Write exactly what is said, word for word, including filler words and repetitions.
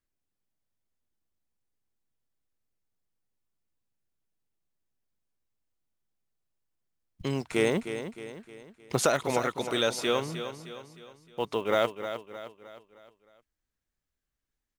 Mm, ¿Qué? O sea, como recopilación fotográfica.